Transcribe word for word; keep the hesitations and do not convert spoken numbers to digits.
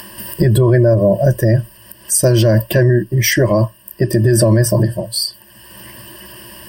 Et dorénavant à terre, Saja, Camus et Shura étaient désormais sans défense.